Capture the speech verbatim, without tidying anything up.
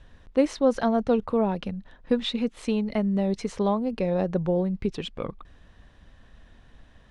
This was Anatol Kuragin, whom she had seen and noticed long ago at the ball in Petersburg.